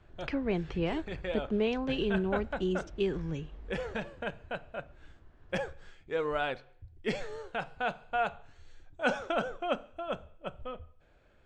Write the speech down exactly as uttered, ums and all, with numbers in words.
Carinthia, yeah. But mainly in northeast Italy. Yeah, right.